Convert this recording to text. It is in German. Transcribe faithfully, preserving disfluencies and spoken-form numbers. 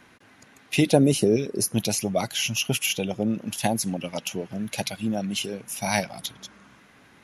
Peter Michel ist mit der slowakischen Schriftstellerin und Fernsehmoderatorin Katarina Michel verheiratet.